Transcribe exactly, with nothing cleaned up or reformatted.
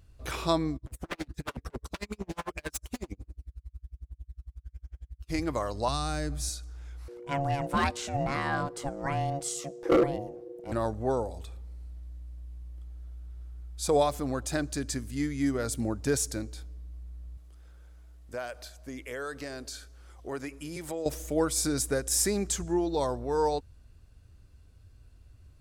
come today proclaiming you as King, King of our lives. And we invite you now to reign supreme in our world. So often we're tempted to view you as more distant, that the arrogant or the evil forces that seem to rule our world